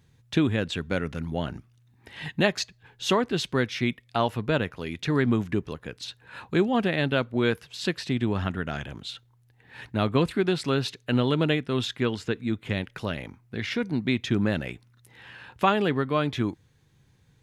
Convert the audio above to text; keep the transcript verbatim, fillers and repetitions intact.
Two heads are better than one. Next, sort the spreadsheet alphabetically to remove duplicates. We want to end up with sixty to one hundred items. Now go through this list and eliminate those skills that you can't claim. There shouldn't be too many. Finally, we're going to